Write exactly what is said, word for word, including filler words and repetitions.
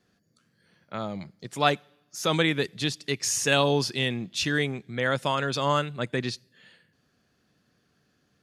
Um, it's like somebody that just excels in cheering marathoners on, like they just